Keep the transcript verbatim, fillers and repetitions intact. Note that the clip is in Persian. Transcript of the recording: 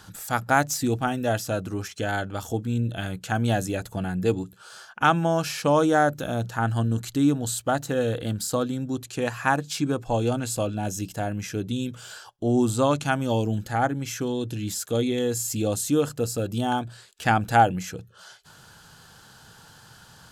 فقط سی و پنج درصد رشد کرد و خب این کمی اذیت کننده بود. اما شاید تنها نکته مثبت امسال این بود که هر چی به پایان سال نزدیکتر می شدیم اوضاع کمی آرومتر می شد، ریسکای سیاسی و اقتصادی هم کمتر می شد.